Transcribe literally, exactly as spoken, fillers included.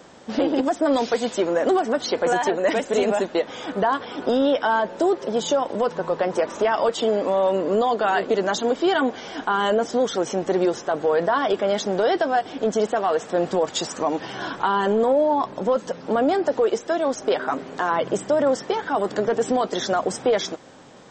И в основном позитивное, ну вообще позитивное, да, в принципе, да. И а, тут еще вот какой контекст. Я очень а, много перед нашим эфиром а, наслушалась интервью с тобой, да, и, конечно, до этого интересовалась твоим творчеством. А, но вот момент такой, история успеха. А, история успеха, вот когда ты смотришь на успешную